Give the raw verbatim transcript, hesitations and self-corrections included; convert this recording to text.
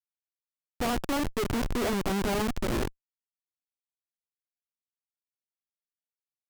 Doctor Frequency and Umbrella Series.